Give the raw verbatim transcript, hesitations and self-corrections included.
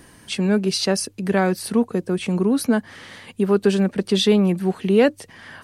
Очень многие сейчас играют с рук, это очень грустно. И вот уже на протяжении двух лет